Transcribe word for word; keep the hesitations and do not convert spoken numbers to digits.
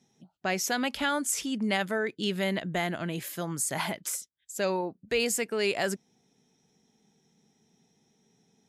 By some accounts, he'd never even been on a film set. So basically, as